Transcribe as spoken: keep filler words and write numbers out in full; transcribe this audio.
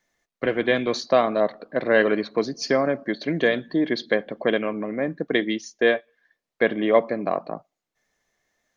prevedendo standard e regole di esposizione più stringenti rispetto a quelle normalmente previste per gli open data.